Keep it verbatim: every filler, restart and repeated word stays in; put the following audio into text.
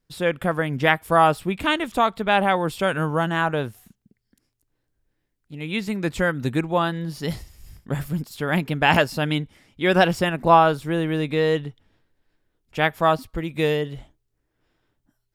episode covering Jack Frost, we kind of talked about how we're starting to run out of, you know, using the term the good ones in reference to Rankin Bass. I mean, Year Without a Santa Claus, really, really good. Jack Frost, pretty good.